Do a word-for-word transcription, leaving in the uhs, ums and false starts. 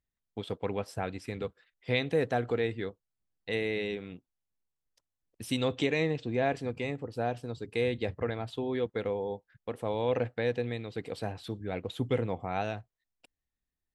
puso por WhatsApp diciendo, gente de tal colegio, em, si no quieren estudiar, si no quieren esforzarse, no sé qué, ya es problema suyo, pero por favor respétenme, no sé qué. O sea, subió algo súper enojada.